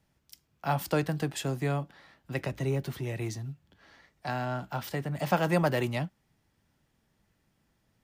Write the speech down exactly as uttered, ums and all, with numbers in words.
Αυτό ήταν το επεισόδιο δεκατρία του Φλιαρίζεν. Αυτά ήταν... Έφαγα δύο μανταρίνια.